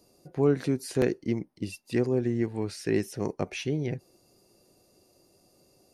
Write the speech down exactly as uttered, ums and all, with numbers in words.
пользуются им и сделали его средством общения?